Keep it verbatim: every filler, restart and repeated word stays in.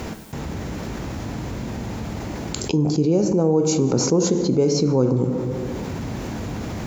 Интересно очень послушать тебя сегодня.